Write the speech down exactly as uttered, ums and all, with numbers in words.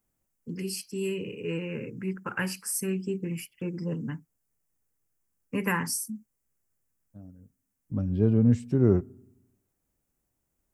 İlişkiyi e, büyük bir aşk, sevgiye dönüştürebilir mi? Ne dersin? Yani bence dönüştürür.